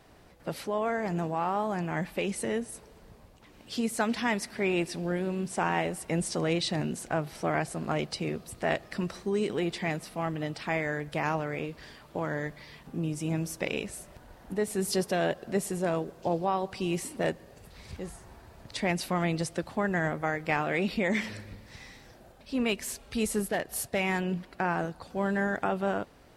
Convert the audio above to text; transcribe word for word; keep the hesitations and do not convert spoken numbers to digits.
the floor and the wall and our faces. He sometimes creates room-size installations of fluorescent light tubes that completely transform an entire gallery or museum space. This is just a this is a, a wall piece that is transforming just the corner of our gallery here. He makes pieces that span uh, the corner of a